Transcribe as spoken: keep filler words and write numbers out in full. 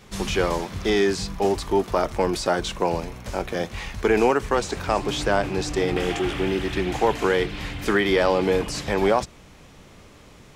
Joe is old school platform side scrolling, okay? But in order for us to accomplish that in this day and age, was we needed to incorporate three D elements, and we also